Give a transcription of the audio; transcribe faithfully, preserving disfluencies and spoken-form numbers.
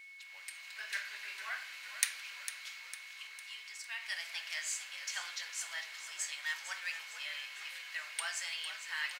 But there could be more? You described that, I think, as intelligence-led policing, and I'm wondering if there was any impact